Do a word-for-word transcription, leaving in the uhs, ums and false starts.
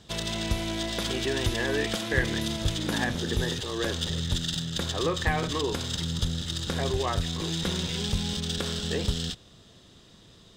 He's doing another experiment with hyperdimensional resonance. Now look how it moves. How the watch moves. See?